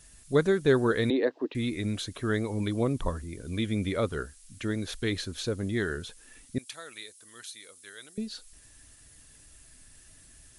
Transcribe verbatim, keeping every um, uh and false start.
Whether there were any equity in securing only one party and leaving the other, during the space of seven years, entirely at the mercy of their enemies?